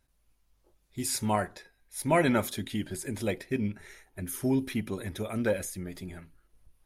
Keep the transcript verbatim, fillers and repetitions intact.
He's smart, smart enough to keep his intellect hidden and fool people into underestimating him.